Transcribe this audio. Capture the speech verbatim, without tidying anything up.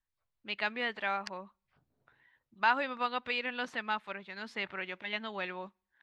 Me cambio de trabajo. Bajo y me pongo a pedir en los semáforos. Yo no sé, pero yo para allá no vuelvo.